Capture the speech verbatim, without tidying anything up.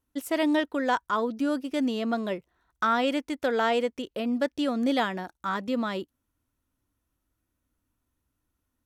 മത്സരങ്ങൾക്കുള്ള ഔദ്യോഗിക നിയമങ്ങൾ ആയിരത്തിതൊള്ളായിരത്തിഎൺപത്തിയൊന്നിലാണ് ആദ്യമായി